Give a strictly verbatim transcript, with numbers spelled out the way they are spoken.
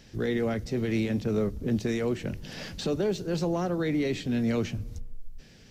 radioactivity into the into the ocean. So there's there's a lot of radiation in the ocean.